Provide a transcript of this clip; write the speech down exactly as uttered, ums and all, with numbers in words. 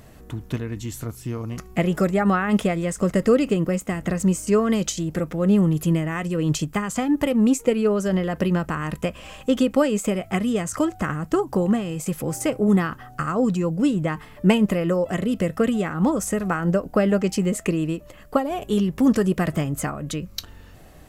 tutte le registrazioni. Ricordiamo anche agli ascoltatori che in questa trasmissione ci proponi un itinerario in città sempre misterioso nella prima parte e che può essere riascoltato come se fosse una audioguida mentre lo ripercorriamo osservando quello che ci descrivi. Qual è il punto di partenza oggi?